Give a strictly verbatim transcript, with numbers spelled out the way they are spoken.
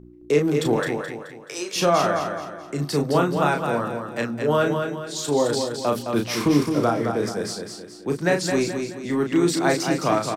inventory, H R into one platform and one source of the truth about your business. With NetSuite, you reduce I T costs